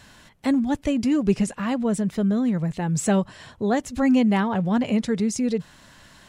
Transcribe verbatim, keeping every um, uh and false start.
and what they do, because I wasn't familiar with them. So let's bring in now, I want to introduce you to